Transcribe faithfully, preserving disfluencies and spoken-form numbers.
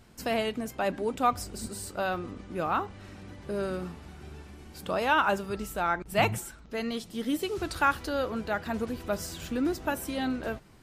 Das Verhältnis bei Botox ist, ist ähm, ja, äh, ist teuer, also würde ich sagen sechs. Wenn ich die Risiken betrachte und da kann wirklich was Schlimmes passieren, äh,